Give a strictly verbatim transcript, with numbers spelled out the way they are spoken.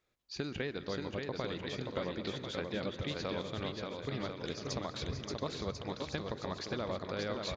Sel reedel toimuvad vabariigi sünnipäeva pidustused jäävad Priit Salo sõnul põhimõtteliselt samaks, kuid vastu võtmaks tempokamaks televaataja jaoks.